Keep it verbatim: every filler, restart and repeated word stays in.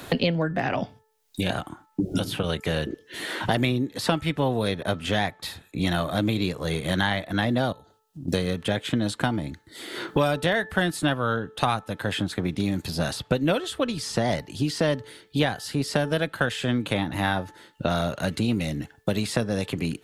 an inward battle. Yeah, that's really good. I mean, some people would object, you know, immediately, and I and I know the objection is coming. Well, Derek Prince never taught that Christians could be demon possessed, but notice what he said. He said, yes, he said that a Christian can't have uh, a demon, but he said that they can be